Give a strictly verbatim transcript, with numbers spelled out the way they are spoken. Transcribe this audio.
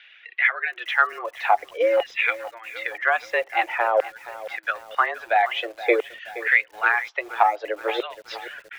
how we're going to determine what the topic is, how we're going to address it, and how to build plans of action to create lasting positive results.